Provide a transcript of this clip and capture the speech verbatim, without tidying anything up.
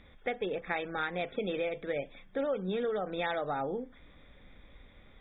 သက်သေအခိုင်အမာနဲ့ဖြစ်နေတဲ့အတွက်သူတို့ညင်းလို့တော့မရတော့ပါဘူး။